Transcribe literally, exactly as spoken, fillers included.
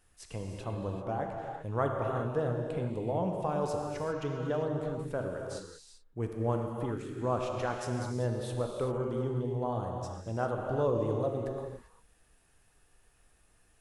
came tumbling back, and right behind them came the long files of charging, yelling Confederates. With one fierce rush, Jackson's men swept over the Union lines, and at a blow the eleventh